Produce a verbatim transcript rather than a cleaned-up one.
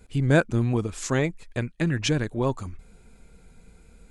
He met them with a frank and energetic welcome.